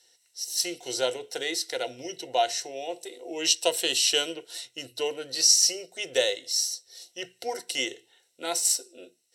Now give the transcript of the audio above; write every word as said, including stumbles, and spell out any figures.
cinco vírgula zero três, que era muito baixo ontem, hoje está fechando em torno de cinco vírgula dez. E por quê? Nas,